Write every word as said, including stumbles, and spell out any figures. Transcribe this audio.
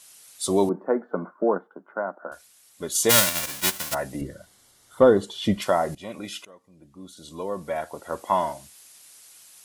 so it would take some force to trap her. But Sarah had a different idea. First, she tried gently stroking the goose's lower back with her palm.